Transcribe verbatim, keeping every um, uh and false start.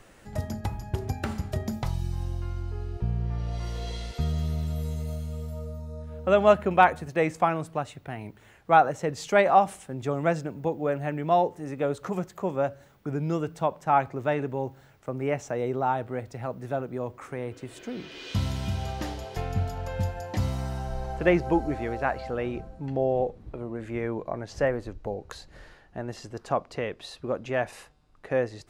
Hello and welcome back to today's final splash of paint. Right, let's head straight off and join resident bookworm Henry Malt as he goes cover to cover with another top title available from the S I A library to help develop your creative streak. Today's book review is actually more of a review on a series of books, and this is the top tips. We've got Jeff Kersey's